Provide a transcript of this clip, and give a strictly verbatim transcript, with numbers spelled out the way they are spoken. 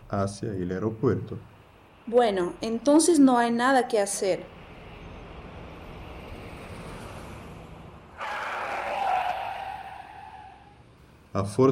hacia el aeropuerto. Bueno, entonces no hay nada que hacer. Afortunadamente,